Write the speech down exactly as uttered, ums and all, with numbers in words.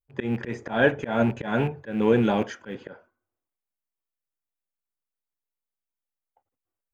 Den kristallklaren Klang der neuen Lautsprecher.